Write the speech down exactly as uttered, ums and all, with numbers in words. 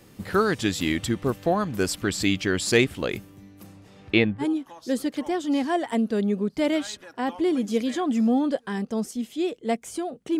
encourages you to perform this procedure safely. In Le secrétaire général António Guterres a appelé les dirigeants du monde à intensifier l'action climatique.